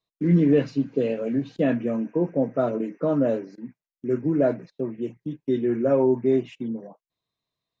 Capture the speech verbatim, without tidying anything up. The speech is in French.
L'universitaire Lucien Bianco compare les camps nazis, le goulag soviétique et le laogai chinois.